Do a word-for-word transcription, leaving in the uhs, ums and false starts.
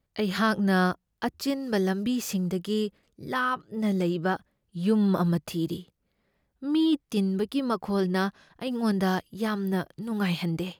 ꯑꯩꯍꯥꯛꯅ ꯑꯆꯤꯟꯕ ꯂꯝꯕꯤꯁꯤꯡꯗꯒꯤ ꯂꯥꯞꯅ ꯂꯩꯕ ꯌꯨꯝ ꯑꯃ ꯊꯤꯔꯤ, ꯃꯤ ꯇꯤꯟꯕꯒꯤ ꯃꯈꯣꯜꯅ ꯑꯩꯉꯣꯟꯗ ꯌꯥꯝꯅ ꯅꯨꯡꯉꯥꯏꯍꯟꯗꯦ꯫